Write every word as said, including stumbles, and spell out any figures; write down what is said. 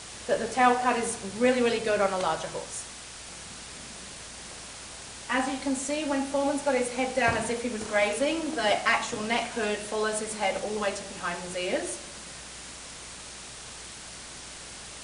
that the tail cut is really, really good on a larger horse. As you can see, when Foreman's got his head down as if he was grazing, the actual neck hood follows his head all the way to behind his ears.